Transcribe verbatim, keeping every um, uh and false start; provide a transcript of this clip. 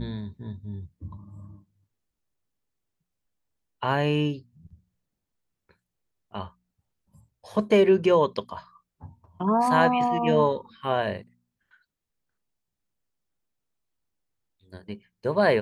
うん、うん、うん。あい、あ、ホテル業とか、あサービス業、あ、はい。なんで、ドバイ